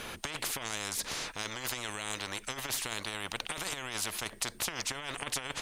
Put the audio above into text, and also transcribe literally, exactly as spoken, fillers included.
big fires uh, moving around in the Overstrand area, but other areas affected too. Joanne Otto